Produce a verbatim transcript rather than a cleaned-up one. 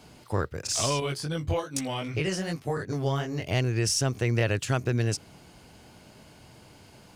corpus. Oh, it's an important one. It is an important one, and it is something that a Trump administration